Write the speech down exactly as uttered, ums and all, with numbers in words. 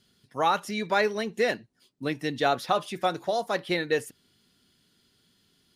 Brought to you by LinkedIn. LinkedIn Jobs helps you find the qualified candidates